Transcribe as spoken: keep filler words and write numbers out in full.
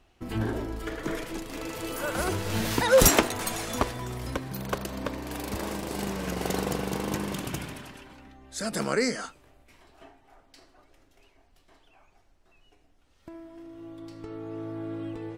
Santa Maria!